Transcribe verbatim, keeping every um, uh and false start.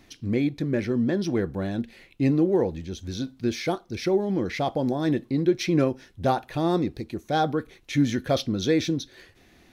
made-to-measure menswear brand in the world. You just visit the shop, the showroom or shop online at Indochino dot com. You pick your fabric, choose your customizations.